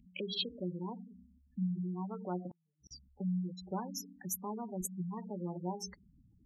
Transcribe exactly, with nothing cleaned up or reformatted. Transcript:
Eixe quadrat combinava quatre elements, un dels quals estava destinat a guardar els cavalls.